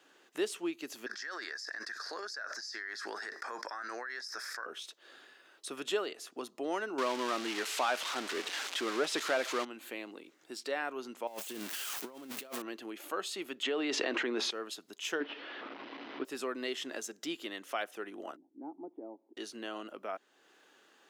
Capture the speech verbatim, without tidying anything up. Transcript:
This week it's Vigilius, and to close out the series we'll hit Pope Honorius the First. So Vigilius was born in Rome around the year five hundred to an aristocratic Roman family. His dad was involved in Roman government, and we first see Vigilius entering the service of the church with his ordination as a deacon in five thirty-one. Not much else is known about him.